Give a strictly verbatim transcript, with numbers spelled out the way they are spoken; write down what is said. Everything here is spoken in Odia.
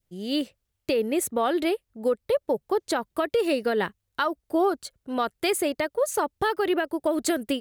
ଇଃ! ଟେନିସ୍ ବଲ୍‌ରେ ଗୋଟେ ପୋକ ଚକଟି ହେଇଗଲା, ଆଉ କୋଚ୍ ମତେ ସେଇଟାକୁ ସଫା କରିବାକୁ କହୁଚନ୍ତି!